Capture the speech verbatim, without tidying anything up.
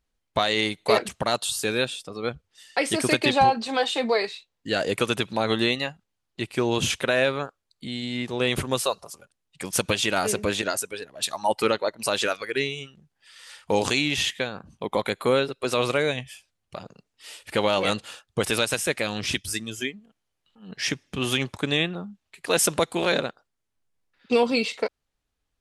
Pá, aí Eu- quatro pratos de C Ds, estás a ver? Ah, E isso eu aquilo sei tem que eu já tipo. desmanchei bués. Yeah, e aquilo tem tipo uma agulhinha e aquilo escreve e lê a informação, estás a ver? Aquilo sempre a girar, sempre a Sim. girar, sempre a girar. Vai chegar uma altura que vai começar a girar devagarinho, ou risca, ou qualquer coisa, depois aos dragões. Pá, fica bem Yeah. lento. Depois tens o S S C, que é um chipzinhozinho, um chipzinho pequenino, que aquilo é sempre a correr. Não risca.